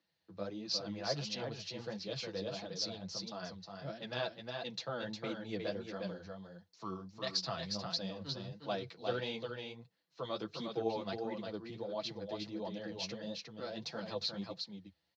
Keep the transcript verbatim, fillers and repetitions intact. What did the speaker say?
buddies. I mean, I just jammed with a few friends yesterday that I hadn't seen in some time, and that and that in turn made me a better drummer for next time. You know what I'm saying? Like learning, learning from other people and like reading other people, watching what they do on their instrument, in turn helps me helps me.